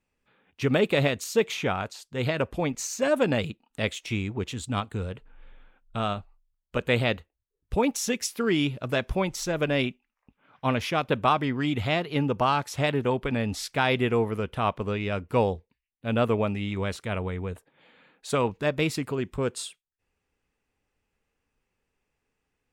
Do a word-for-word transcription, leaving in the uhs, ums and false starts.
Jamaica had six shots. They had a point seven eight X G, which is not good. Uh, but they had point six three of that point seven eight on a shot that Bobby Reed had in the box, had it open, and skied it over the top of the uh, goal. Another one the U S got away with. So that basically puts